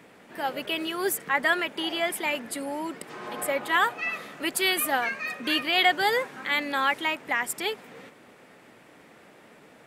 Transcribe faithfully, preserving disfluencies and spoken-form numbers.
Uh, we can use other materials like jute, et cetera, which is uh, degradable and not like plastic.